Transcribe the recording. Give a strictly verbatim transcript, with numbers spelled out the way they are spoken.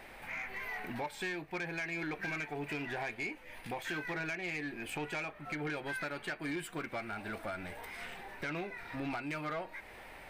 वर्षे ऊपर है लोक मैंने कहूँ जहाँकि वर्षे ऊपर है शौचालय किभली अवस्था अच्छे यूज कर पारना लोक मैंने तेणु मु मान्यवर